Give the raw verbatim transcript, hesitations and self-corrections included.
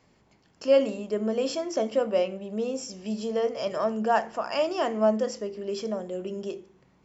clearly the Malaysian central bank remains vigilant and on guard for any unwanted speculation on the ringgit